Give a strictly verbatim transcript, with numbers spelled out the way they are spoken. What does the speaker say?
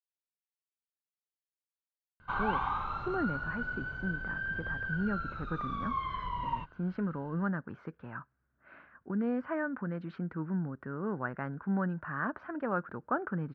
힘을 내서 할 수 있습니다. 그게 다 동력이 되거든요. 네, 진심으로 응원하고 있을게요. 오늘 사연 보내주신 두 분 모두 월간 굿모닝 팝 삼 개월 구독권 보내드립니다.